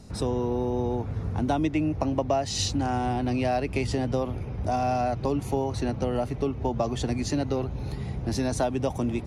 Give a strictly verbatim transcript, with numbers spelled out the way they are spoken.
So, ang dami ding pangbabash na nangyari kay Senador uh, Tulfo, Senator Raffy Tulfo bago siya naging senador, na sinasabi daw convict,